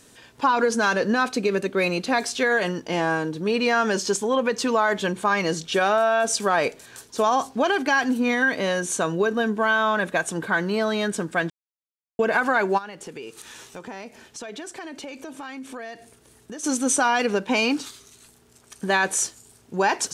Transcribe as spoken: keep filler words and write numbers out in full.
Powder's not enough to give it the grainy texture, and, and medium is just a little bit too large, and fine is just right. So I'll, what I've gotten here is some woodland brown, I've got some carnelian, some French, whatever I want it to be, okay? So I just kind of take the fine frit. This is the side of the paint that's wet,